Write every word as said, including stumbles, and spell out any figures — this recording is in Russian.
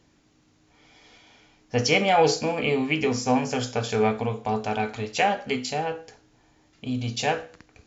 Затем я уснул и увидел солнце, что все вокруг полтора кричат, летят и летят